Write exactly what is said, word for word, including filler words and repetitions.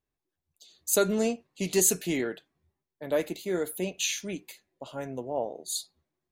Suddenly he disappeared, and I could hear a faint shriek behind the walls.